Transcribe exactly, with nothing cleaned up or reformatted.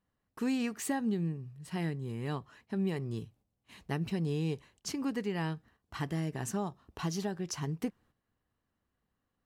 구이육삼 님 사연이에요. 현미 언니. 남편이 친구들이랑 바다에 가서 바지락을 잔뜩